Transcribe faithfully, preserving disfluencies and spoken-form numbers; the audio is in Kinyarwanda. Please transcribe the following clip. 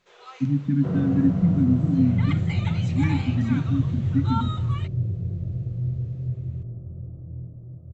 icyiciro cya mbere cy'ingabo z'ubuyobozi zerekeje muri Centre Afrique